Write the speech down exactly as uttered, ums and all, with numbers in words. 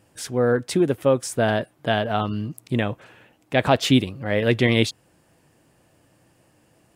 were two of the folks that that um, you know got caught cheating, right? Like during H.